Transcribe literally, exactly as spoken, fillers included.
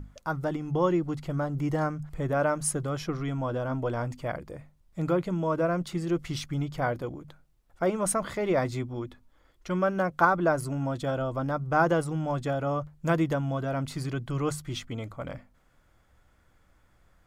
اولین باری بود که من دیدم پدرم صداش رو روی مادرم بلند کرده. انگار که مادرم چیزی رو پیش بینی کرده بود. و این واسم خیلی عجیب بود. چون من نه قبل از اون ماجرا و نه بعد از اون ماجرا ندیدم مادرم چیزی رو درست پیش بینی کنه.